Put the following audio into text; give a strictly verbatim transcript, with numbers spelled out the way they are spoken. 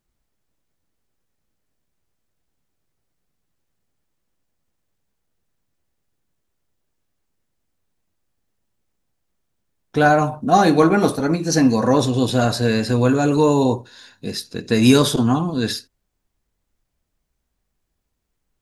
Claro, no, y vuelven los trámites engorrosos, o sea, se, se vuelve algo este, tedioso, ¿no? Es-